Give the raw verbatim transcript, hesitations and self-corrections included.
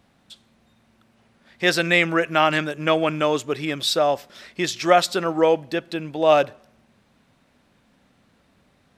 He has a name written on him that no one knows but he himself. He is dressed in a robe dipped in blood.